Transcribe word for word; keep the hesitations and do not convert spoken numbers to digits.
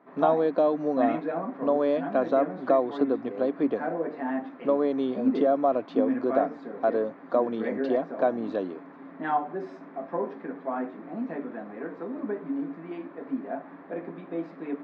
नावेगाव मुङा नवे दाजाब गाव सोदोबनिफ्राय फैदों। नवेनि ओंथिया माराठीआव गोदान आरो गावनि ओंथिया गामि जायो। Now, this approach could apply to any type of ventilator. It's a little bit unique to the Avita, but it could be basically